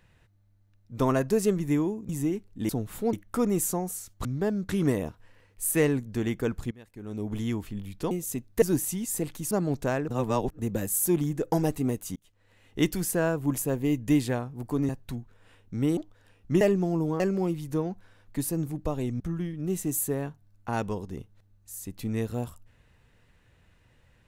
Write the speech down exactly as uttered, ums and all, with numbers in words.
Dans la deuxième vidéo, les sont font des connaissances même primaires, celles de l'école primaire que l'on a oubliées au fil du temps, et c'est aussi celles qui sont fondamentales pour avoir des bases solides en mathématiques. Et tout ça, vous le savez déjà, vous connaissez tout, mais, mais tellement loin, tellement évident que ça ne vous paraît plus nécessaire à aborder. C'est une erreur.